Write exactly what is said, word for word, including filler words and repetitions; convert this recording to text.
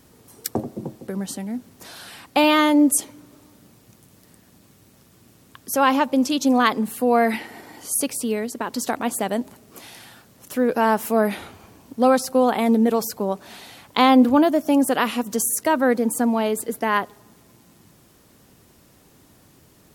Boomer Sooner. And so I have been teaching Latin for six years, about to start my seventh, through uh, for lower school and middle school. And one of the things that I have discovered in some ways is that